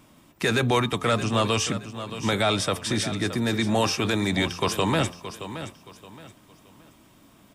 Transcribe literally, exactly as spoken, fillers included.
Και δεν μπορεί το κράτος να δώσει μεγάλες αυξήσεις, γιατί είναι δημόσιο, δεν είναι ιδιωτικός τομέας.